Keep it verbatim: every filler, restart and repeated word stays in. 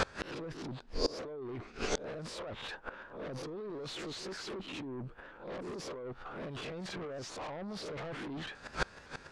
lifted slowly and swept. A bully list for six-foot cube up the slope and came to rest almost at her feet.